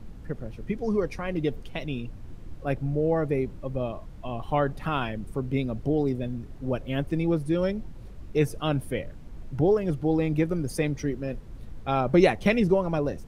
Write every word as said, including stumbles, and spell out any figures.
peer pressure. People who are trying to give Kenny like more of a of a, a hard time for being a bully than what Anthony was doing is unfair. Bullying is bullying. Give them the same treatment. Uh, but yeah, Kenny's going on my list.